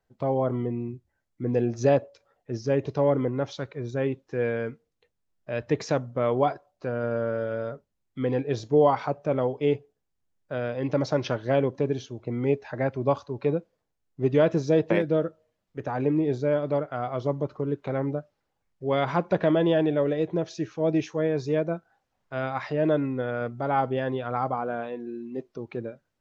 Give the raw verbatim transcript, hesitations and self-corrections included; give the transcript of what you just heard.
تطور من من الذات، ازاي تطور من نفسك، ازاي تكسب وقت من الاسبوع حتى لو ايه انت مثلا شغال وبتدرس وكمية حاجات وضغط وكده. فيديوهات ازاي تقدر بتعلمني ازاي اقدر اظبط كل الكلام ده. وحتى كمان يعني لو لقيت نفسي فاضي شوية زيادة احيانا بلعب يعني العاب على النت وكده.